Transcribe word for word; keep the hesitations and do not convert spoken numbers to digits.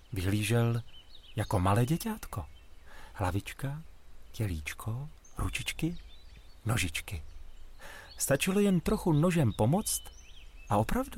Vyhlížel jako malé děťátko. Hlavička, tělíčko, ručičky, nožičky. Stačilo jen trochu nožem pomoct a opravdu